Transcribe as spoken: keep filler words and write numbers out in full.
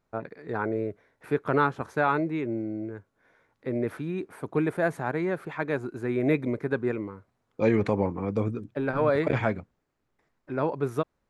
يعني في قناعة شخصية عندي ان ان في في كل فئة سعرية في حاجة ز- زي نجم كده بيلمع. ايوه طبعا، آه، ده ده- اللي هو ده في اي ايه؟ حاجه. اللي هو بالظبط.